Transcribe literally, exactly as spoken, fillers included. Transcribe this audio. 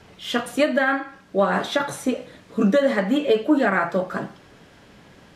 شخصية waa shaqsi hurdada hadii ay ku yaraato kale